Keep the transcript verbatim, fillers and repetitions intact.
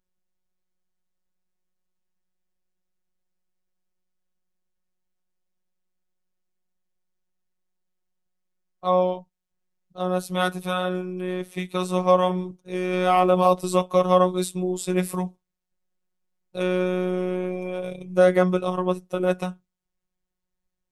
أو أنا سمعت فعلا إن في كذا هرم، إيه، على ما أتذكر هرم اسمه سنفرو، إيه، ده جنب الأهرامات التلاتة.